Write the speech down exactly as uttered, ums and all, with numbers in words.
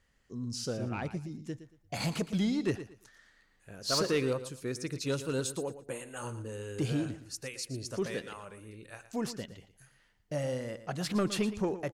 rækkevidde, at han kan blive det. Ja, der var dækket op til fest. Det kan de også få lavet et stort banner med det hele. Statsministerbanner og det hele. Ja. Fuldstændig. Uh, og der skal man jo tænke på, at